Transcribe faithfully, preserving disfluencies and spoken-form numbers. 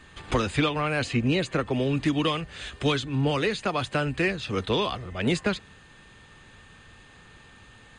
por decirlo de alguna manera, siniestra como un tiburón, pues molesta bastante, sobre todo a los bañistas